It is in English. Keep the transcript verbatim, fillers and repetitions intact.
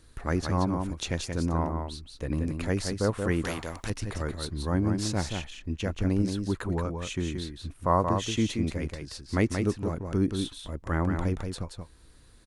plate armour for chest and arms. Then in the case of Elfrida, petticoats and Roman sash and Japanese wickerwork shoes and father's shooting gaiters made to look like boots by brown paper top.